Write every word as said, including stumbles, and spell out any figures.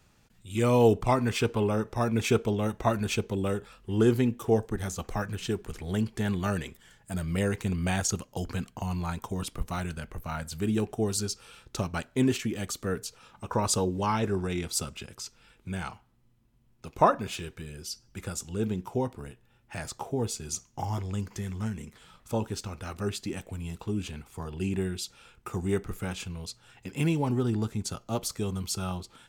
Yo, partnership alert, partnership alert, partnership alert. Living Corporate has a partnership with LinkedIn Learning, an American massive open online course provider that provides video courses taught by industry experts across a wide array of subjects. Now, the partnership is because Living Corporate has courses on LinkedIn Learning focused on diversity, equity, inclusion for leaders, career professionals, and anyone really looking to upskill themselves